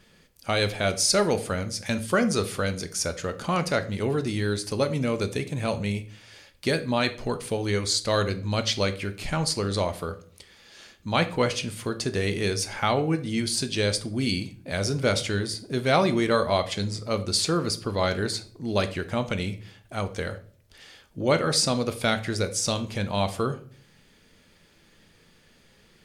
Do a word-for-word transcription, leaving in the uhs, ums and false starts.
I have had several friends and friends of friends, et cetera contact me over the years to let me know that they can help me get my portfolio started, much like your counselors offer. My question for today is, how would you suggest we, as investors, evaluate our options of the service providers, like your company, out there? What are some of the factors that some can offer